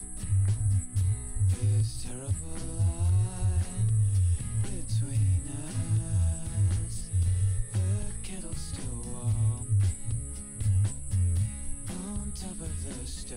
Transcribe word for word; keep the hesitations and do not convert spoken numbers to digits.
This terrible line between us, the kettle's still warm on top of the stove.